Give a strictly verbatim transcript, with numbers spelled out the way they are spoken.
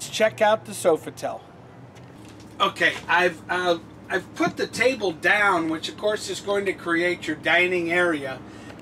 check out the Sofitel. Okay, I've uh, I've put the table down, which of course is going to create your dining area.